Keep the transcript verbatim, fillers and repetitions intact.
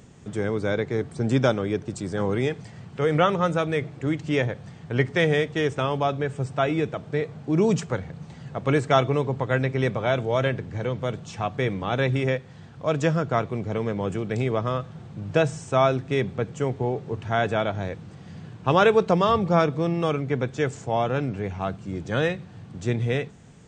जो है वो ज़ाहिर है कि संजीदा नौयत की चीज़ें हो रही हैं। तो इमरान खान साहब ने एक ट्वीट किया है, लिखते हैं कि इस्लामाबाद में फस्तायत अपने उरूज पर है। अब पुलिस कारकुनों को पकड़ने के लिए बगैर वारंट घरों पर छापे मार रही है और जहां कारकुन घरों में मौजूद नहीं वहां दस साल के बच्चों को उठाया जा रहा है। हमारे वो तमाम कारकुन और उनके बच्चे फौरन रिहा किए जाएं जिन्हें